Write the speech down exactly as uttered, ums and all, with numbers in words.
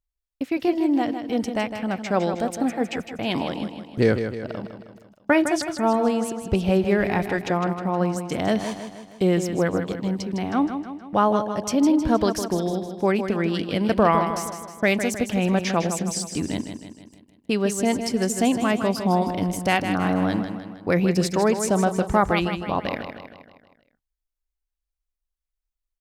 If you're getting in that, into that kind of trouble, that's going to hurt your family. Yeah. So, Francis Crawley's behavior after John Crawley's death is where we're getting into now. While attending public school forty-three in the Bronx, Francis became a troublesome student. He was sent to the Saint Michael's home in Staten Island, where he destroyed some of the property while there.